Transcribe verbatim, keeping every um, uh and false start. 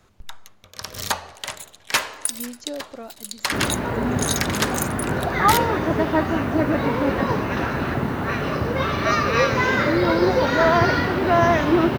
Видео про обезьяну.